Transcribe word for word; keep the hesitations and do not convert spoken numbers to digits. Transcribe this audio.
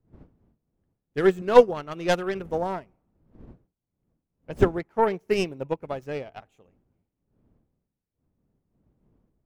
There is no one on the other end of the line. That's a recurring theme in the book of Isaiah, actually.